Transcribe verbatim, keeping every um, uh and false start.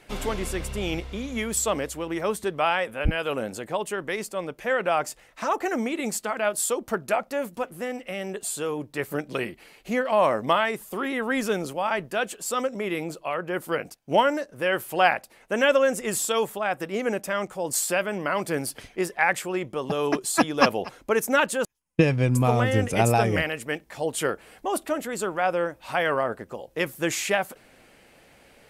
twenty sixteen E U summits will be hosted by the Netherlands, a culture based on the paradox, how can a meeting start out so productive but then end so differently? Here are my three reasons why Dutch summit meetings are different. One, they're flat. The Netherlands is so flat that even a town called Seven Mountains is actually below sea level. But it's not just Seven mountains. the land, it's I like the it. management culture. Most countries are rather hierarchical. If the chef